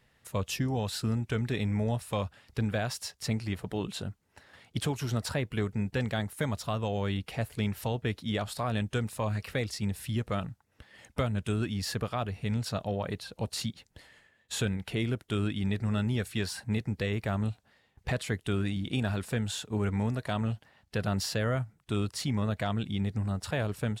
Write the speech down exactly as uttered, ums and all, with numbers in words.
for tyve år siden dømte en mor for den værst tænkelige forbrydelse. I to tusind og tre blev den dengang femogtredive-årige Kathleen Folbig i Australien dømt for at have kvalt sine fire børn. Børnene døde i separate hændelser over et årti. Sønnen Caleb døde i nitten niogfirs, nitten dage gammel. Patrick døde i enoghalvfems, otte måneder gammel. Datteren Sarah døde ti måneder gammel i nitten treoghalvfems.